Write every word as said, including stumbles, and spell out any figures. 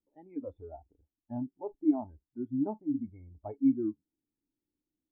any of us are after. And let's be honest, there's nothing to be gained by either